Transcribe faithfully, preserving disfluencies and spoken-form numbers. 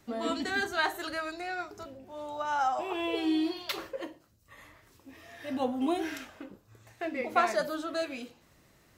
Belum terus hasil gamenya tuh wow. É bom, mãe. On faz ça toujours, baby.